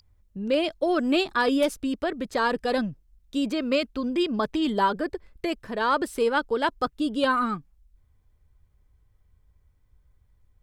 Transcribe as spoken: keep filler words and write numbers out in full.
में होरनें आईऐस्सपी पर बिचार करङ की जे में तुं'दी मती लागत ते खराब सेवा कोला पक्की गेआ आं।